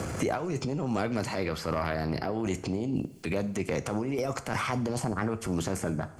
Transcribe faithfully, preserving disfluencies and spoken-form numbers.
دي اول اتنين هم اجمد حاجه بصراحه، يعني اول اتنين بجد كده. طب قولي لي ايه اكتر حد مثلا عجبك في المسلسل ده؟